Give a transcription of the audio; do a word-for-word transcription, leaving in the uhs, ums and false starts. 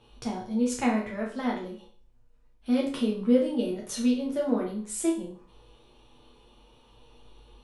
out in his character of Ladley, and came reeling in at three in the morning, singing.